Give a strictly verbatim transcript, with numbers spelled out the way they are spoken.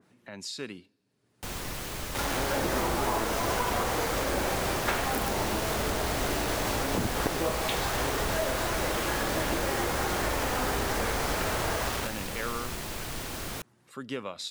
and city. And in error, forgive us.